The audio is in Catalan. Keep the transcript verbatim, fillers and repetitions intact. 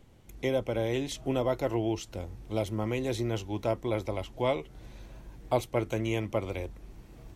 Era per a ells una vaca robusta, les mamelles inesgotables de les quals els pertanyien per dret.